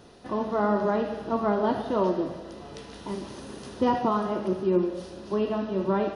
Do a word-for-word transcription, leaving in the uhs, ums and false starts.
over our right, over our left shoulder, and step on it with your weight on your right